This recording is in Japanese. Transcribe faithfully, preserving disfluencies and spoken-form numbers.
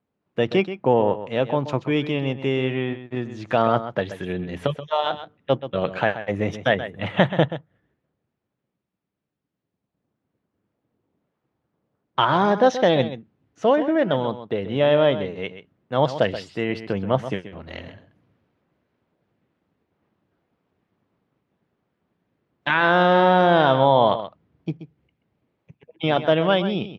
だ結構エアコン直撃で寝てる時間あったりするんで、そこはちょっと改善したいですね。ああ、確かに、そういう不便なものって ディーアイワイ で直したりしてる人いますよね。ああ、もう、に当たる前に